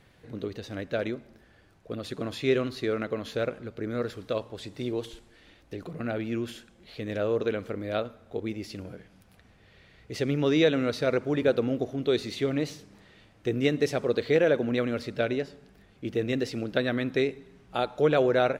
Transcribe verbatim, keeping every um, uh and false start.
Desde el punto de vista sanitario, cuando se conocieron, se dieron a conocer los primeros resultados positivos del coronavirus generador de la enfermedad COVID diecinueve. Ese mismo día, la Universidad de la República tomó un conjunto de decisiones tendientes a proteger a la comunidad universitaria y tendientes simultáneamente a colaborar